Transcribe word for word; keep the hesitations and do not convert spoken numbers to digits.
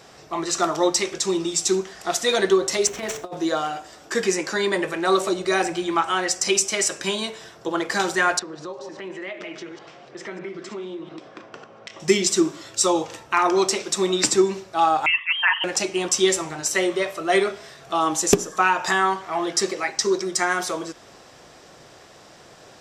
I'm just going to rotate between these two. I'm still going to do a taste test of the uh, cookies and cream and the vanilla for you guys and give you my honest taste test opinion. But when it comes down to results and things of that nature, it's going to be between these two. So I'll rotate between these two. Uh, I'm going to take the M T S. I'm going to save that for later. Um, since it's a five pound, I only took it like two or three times. So I'm just